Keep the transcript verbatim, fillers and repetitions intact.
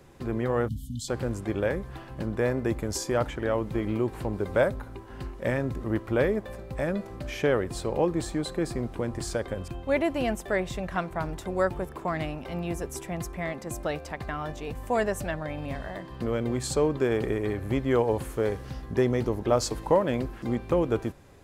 The mirror has a few seconds delay, and then they can see actually how they look from the back and replay it and share it. So all this use case in twenty seconds. Where did the inspiration come from to work with Corning and use its transparent display technology for this memory mirror? When we saw the uh, video of uh, Day Made of Glass of Corning, we thought that it